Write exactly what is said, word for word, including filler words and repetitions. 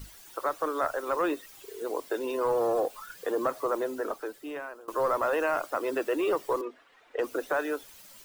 rato en la, en la provincia. Hemos tenido, en el marco también de la ofensiva, en el robo de la madera, también detenidos con empresarios